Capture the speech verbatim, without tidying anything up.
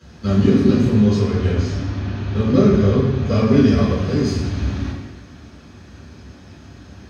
I'm different from most of our guests. In America, they're really out of place.